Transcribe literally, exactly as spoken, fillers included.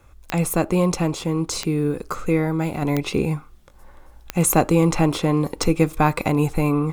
I set the intention to clear my energy. I set the intention to give back anything